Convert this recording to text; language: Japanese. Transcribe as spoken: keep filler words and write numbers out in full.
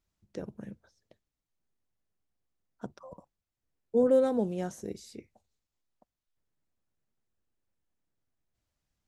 って思いますね。あと、オーロラも見やすいし。